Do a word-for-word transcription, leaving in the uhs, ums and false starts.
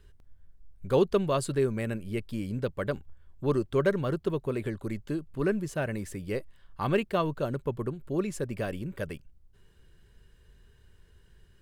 கவுதம் வாசுதேவ் மேனன் இயக்கிய இந்தப் படம் ஒரு தொடர் மருத்துவக் கொலைகள் குறித்து புலன் விசாரணை செய்ய அமெரிக்காவுக்கு அனுப்பப்படும் போலீஸ் அதிகாரியின் கதை.